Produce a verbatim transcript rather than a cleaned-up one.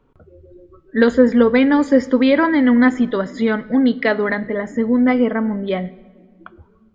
Los eslovenos estuvieron en una situación única durante la Segunda Guerra Mundial.